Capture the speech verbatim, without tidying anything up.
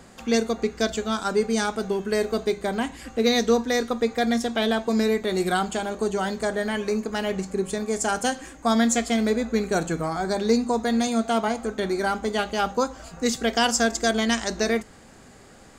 Player को pick कर चुका हूँ, अभी भी यहाँ पर दो प्लेयर को पिक करना है। लेकिन ये दो प्लेयर को पिक करने से पहले आपको मेरे टेलीग्राम चैनल को ज्वाइन कर लेना। लिंक मैंने डिस्क्रिप्शन के साथ साथ कमेंट सेक्शन में भी पिन कर चुका हूँ। अगर लिंक ओपन नहीं होता भाई तो टेलीग्राम पे जाके आपको इस प्रकार सर्च कर लेना एट द रेट